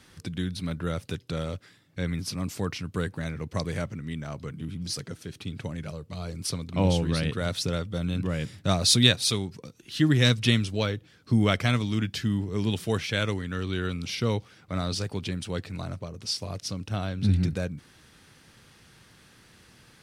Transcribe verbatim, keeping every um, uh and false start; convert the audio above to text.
The dudes in my draft that, uh, I mean, it's an unfortunate break. Granted, it'll probably happen to me now, but he was like a fifteen dollars, twenty dollars buy in some of the most oh, recent right. drafts that I've been in. Right. Uh, so, yeah, so here we have James White, who I kind of alluded to a little foreshadowing earlier in the show when I was like, well, James White can line up out of the slot sometimes. Mm-hmm. And he did that.